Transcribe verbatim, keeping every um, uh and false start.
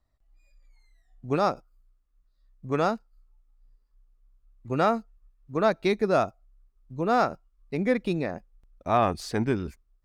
குணா குணா குணா குணா கேக்குதா? குணா எங்க இருக்கீங்க? ஆ செந்தில்,